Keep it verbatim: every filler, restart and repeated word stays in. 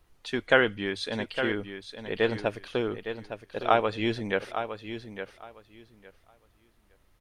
Two caribous in a queue. They didn't have a clue that I was using their. I was using their. I was using their.